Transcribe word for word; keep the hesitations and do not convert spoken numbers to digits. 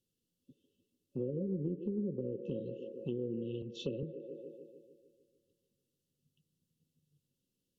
Whatever he cared about that, the old man said.